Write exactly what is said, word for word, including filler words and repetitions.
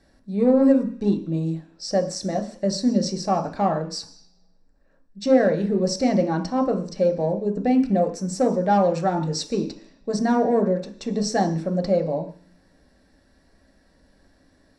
"You have beat me," said Smith, as soon as he saw the cards. Jerry, who was standing on top of the table with the bank notes and silver dollars round his feet, was now ordered to descend from the table.